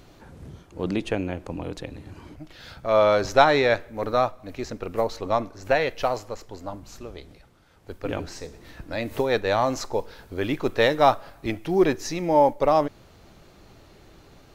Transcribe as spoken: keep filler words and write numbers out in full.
Odličen, ne, po moji oceni. Zdaj je, morda, nekje sem prebral slogan, zdaj je čas, da spoznam Slovenijo v prvi osebi. In to je dejansko veliko tega in tu recimo pravi